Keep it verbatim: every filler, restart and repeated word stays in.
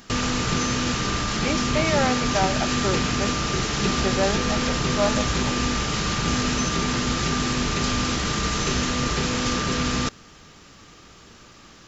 This theoretical approach was used in the development of quality.